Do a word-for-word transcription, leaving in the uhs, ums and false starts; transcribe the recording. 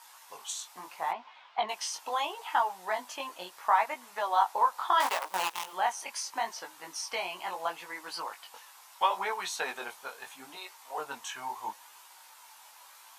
Close. Okay. And explain how renting a private villa or condo may be less expensive than staying at a luxury resort. Well, we always say that if, uh, if you need more than two who